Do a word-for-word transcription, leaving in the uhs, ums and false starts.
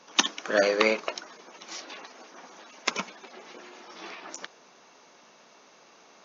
private